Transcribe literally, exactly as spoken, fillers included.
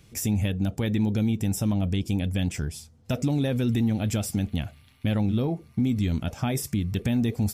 mixing head na pwede mo gamitin sa mga baking adventures. Tatlong level din yung adjustment niya. Merong low, medium at high speed depende kung